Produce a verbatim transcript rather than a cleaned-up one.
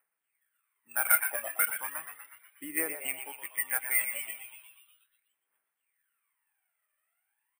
Narra como persona, pide al tiempo que tenga fe en ella.